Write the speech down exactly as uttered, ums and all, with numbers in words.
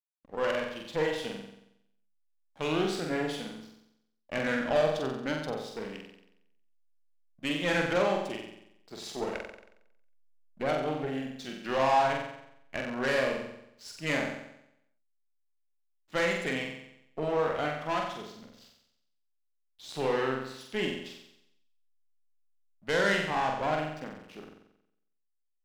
or agitation, hallucinations, and an altered mental state. The inability to sweat. That will lead to dry and red skin, fainting or unconsciousness, slurred speech, very high body temperature,